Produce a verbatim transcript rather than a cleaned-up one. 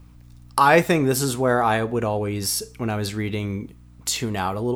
I think this is where I would always, when I was reading, tune out a little